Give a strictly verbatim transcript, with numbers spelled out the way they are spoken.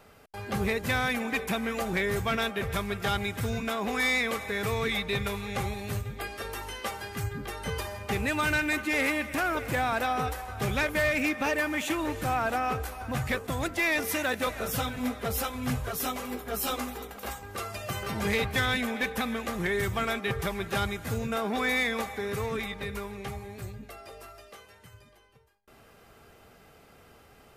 उहे जायूं डिठम उहे वण डिठम जानी तू न हुए उते रोई दिनुम तिन वणन जे हेठा प्यारा तो लवे ही भरम शूकारा मुखे तो जे सिर जो कसम कसम कसम कसम उहे जायूं डिठम उहे वण डिठम जानी तू न हुए उते रोई दिनुम।